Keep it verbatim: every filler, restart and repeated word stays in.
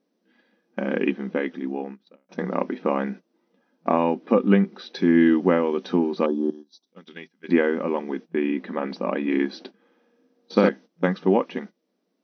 uh, even vaguely warm, so I think that'll be fine. I'll put links to where all the tools I used underneath the video, along with the commands that I used. So, thanks for watching.